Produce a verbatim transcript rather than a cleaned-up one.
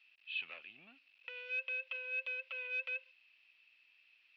שברים?